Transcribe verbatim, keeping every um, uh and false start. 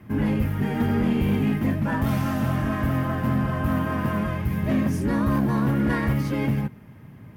Make believe goodbye. There's no more magic.